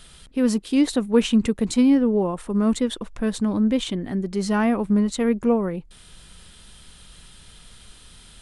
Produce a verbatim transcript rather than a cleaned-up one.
He was accused of wishing to continue the war for motives of personal ambition and the desire of military glory.